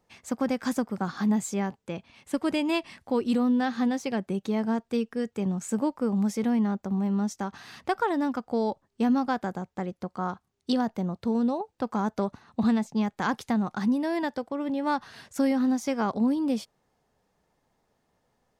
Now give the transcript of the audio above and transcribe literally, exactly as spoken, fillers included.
そこで家族が話し合って、そこでねこういろんな話が出来上がっていくっていうのすごく面白いなと思いました。だからなんかこう山形だったりとか岩手の遠野とか、あとお話にあった秋田の兄のようなところにはそういう話が多いんでしょ